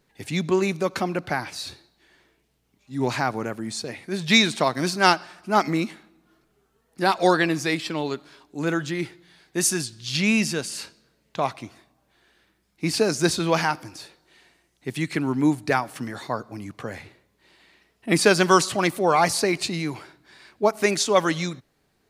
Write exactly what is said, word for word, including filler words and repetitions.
If you believe they'll come to pass, you will have whatever you say. This is Jesus talking. This is not, not me. Not organizational liturgy. This is Jesus talking. He says this is what happens if you can remove doubt from your heart when you pray. And he says in verse twenty-four, I say to you, what things soever you